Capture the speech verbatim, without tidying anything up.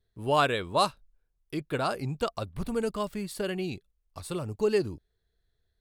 వా రే వా! ఇక్కడ ఇంత అద్భుతమైన కాఫీ ఇస్తారని అసలు అనుకోలేదు.